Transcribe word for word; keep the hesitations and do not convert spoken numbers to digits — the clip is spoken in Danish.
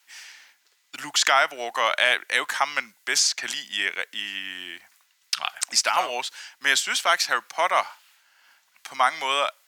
Luke Skywalker er, er jo ikke ham, man bedst kan lide i, i, Nej. i Star Wars. Men jeg synes faktisk, Harry Potter på mange måder